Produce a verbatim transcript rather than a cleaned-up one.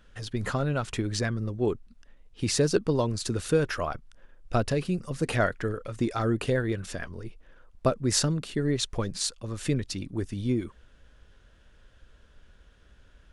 has been kind enough to examine the wood. He says it belongs to the fir tribe, partaking of the character of the Araucarian family, but with some curious points of affinity with the yew.